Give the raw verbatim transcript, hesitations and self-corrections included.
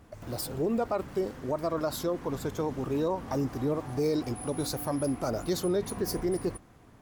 La segunda parte guarda relación con los hechos ocurridos al interior del propio Cefam Ventana, que es un hecho que se tiene que